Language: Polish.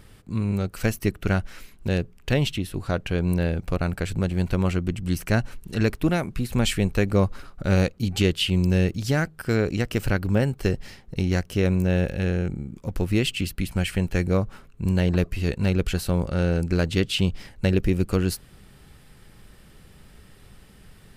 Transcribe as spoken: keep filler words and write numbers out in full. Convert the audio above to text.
kwestię, która części słuchaczy poranka siódma dziewiąta może być bliska. Lektura Pisma Świętego i dzieci. Jak, jakie fragmenty, jakie opowieści z Pisma Świętego najlepiej, najlepsze są dla dzieci, najlepiej wykorzystywane?